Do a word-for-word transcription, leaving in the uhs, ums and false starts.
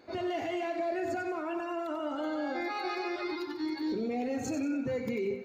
बदल है अगर जमाना मेरी जिंदगी